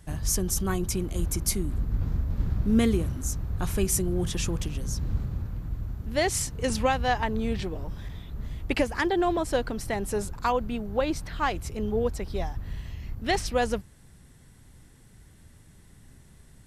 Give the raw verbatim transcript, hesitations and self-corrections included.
Since nineteen eighty-two, millions are facing water shortages. This is rather unusual because under normal circumstances, I would be waist height in water here. This reservoir